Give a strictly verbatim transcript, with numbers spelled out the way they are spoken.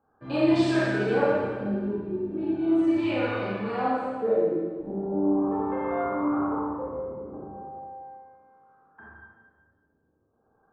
In this short video, we will give you three things to do in Wales, Britain.